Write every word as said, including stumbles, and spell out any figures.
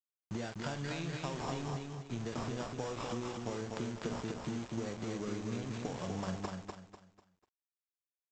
They are currently housing in the Singapore Zoo quarantine facilities where they will remain for a month.